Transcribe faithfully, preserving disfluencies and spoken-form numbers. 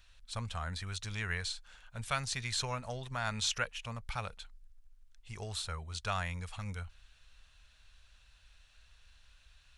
Sometimes he was delirious, and fancied he saw an old man stretched on a pallet. He also was dying of hunger.